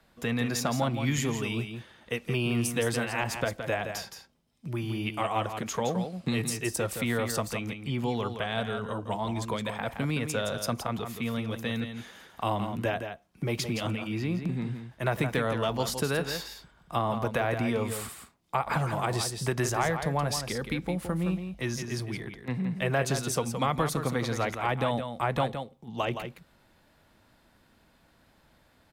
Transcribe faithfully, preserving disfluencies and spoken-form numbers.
into someone, usually it means there's an aspect that we are out of control. Mm-hmm. It's it's a fear of something evil or bad or, or wrong is going to happen to me. It's a it's sometimes a feeling within um, that makes me uneasy. Mm-hmm. And I think there are levels to this, um, but the idea of I, I don't know. I just the desire to want to scare people for me is is weird, mm-hmm. and that's just so. My personal conviction is like I don't I don't like